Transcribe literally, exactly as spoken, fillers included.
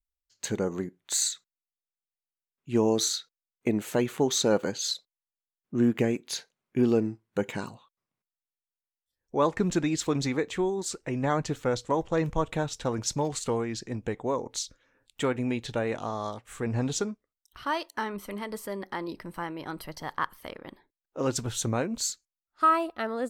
to the roots. Yours, in faithful service, Rugate Ulan Bakal. Welcome to These Flimsy Rituals, a narrative-first role-playing podcast telling small stories in big worlds. Joining me today are Thrin Henderson. Hi, I'm Thrin Henderson, and you can find me on Twitter at Thayrin. Elizabeth Simones. Hi, I'm Elizabeth